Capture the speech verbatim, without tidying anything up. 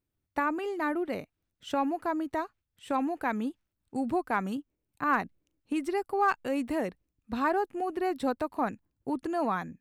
ᱛᱟᱢᱤᱞᱱᱟᱲᱩ ᱨᱮ ᱥᱚᱢᱚᱠᱟᱢᱤᱛᱟ, ᱥᱚᱢᱚᱠᱟᱢᱤ, ᱩᱵᱷᱚᱠᱟᱢᱤ ᱟᱨ ᱦᱤᱡᱲᱟᱹ ᱠᱚᱣᱟᱜ ᱟᱹᱭᱫᱷᱟᱹᱨ ᱵᱷᱟᱨᱚᱛ ᱢᱩᱫᱽᱨᱮ ᱡᱷᱚᱛᱚ ᱠᱷᱚᱱ ᱩᱛᱱᱟᱹᱣᱟᱱ ᱾